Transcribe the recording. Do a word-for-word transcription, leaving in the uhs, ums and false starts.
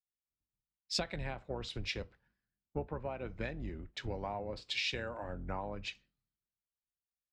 Second half horsemanship will provide a venue to allow us to share our knowledge